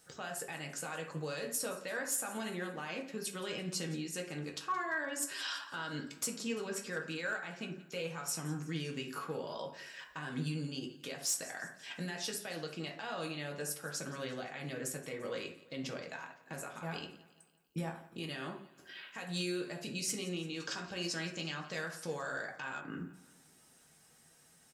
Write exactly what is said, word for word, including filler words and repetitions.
plus an exotic wood. So if there is someone in your life who's really into music and guitars, um, tequila, whiskey, or beer, I think they have some really cool, um, unique gifts there. And that's just by looking at, oh, you know, this person really, like, I noticed that they really enjoy that as a hobby. Yeah. yeah. You know, have you, have you seen any new companies or anything out there for, um,